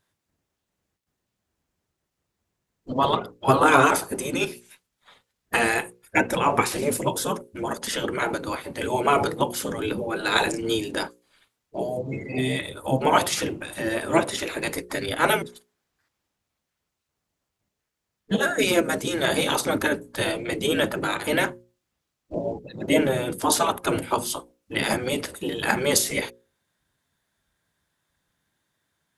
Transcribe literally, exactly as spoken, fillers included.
والله والله عارف اديني. آه قعدت الاربع سنين في الاقصر، ما رحتش غير معبد واحد اللي هو معبد الاقصر اللي هو اللي على النيل ده. و- وما رحتش ال- آه، رحتش الحاجات التانية انا. لا، هي مدينة، هي اصلا كانت مدينة تبع هنا، وبعدين انفصلت كمحافظة لأهمية للأهمية السياحية.